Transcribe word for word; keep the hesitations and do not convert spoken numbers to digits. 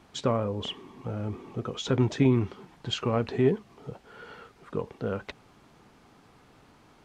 styles. Um, I've got seventeen described here. We've got uh,